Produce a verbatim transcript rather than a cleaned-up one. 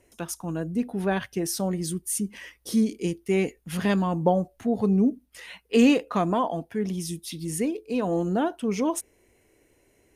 parce qu'on a découvert quels sont les outils qui étaient vraiment bons pour nous et comment on peut les utiliser et on a toujours